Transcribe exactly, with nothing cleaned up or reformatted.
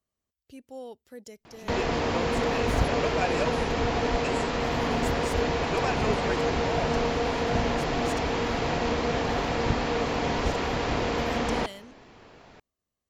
people predicted. Nobody else. Nobody knows where it's going.